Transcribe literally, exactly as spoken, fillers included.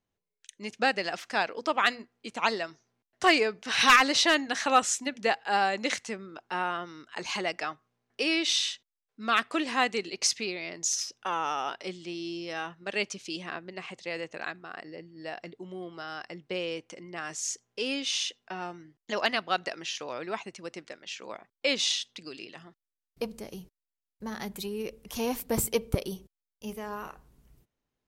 نتبادل أفكار وطبعا يتعلم. طيب علشان خلاص نبدأ آه نختم آه الحلقة، إيش مع كل هذه الإكسبيرينس آه اللي آه مريتي فيها من ناحية ريادة الأعمال، الأمومة، البيت، الناس، إيش آه لو أنا أبغى أبدأ مشروع والواحدة تبغى تبدأ مشروع، إيش تقولي لها؟ ابدأي، ما أدري كيف بس ابدأي. إذا